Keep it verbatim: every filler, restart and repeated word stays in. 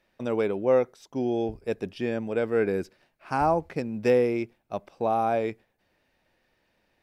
on their way to work, school, at the gym, whatever it is, how can they apply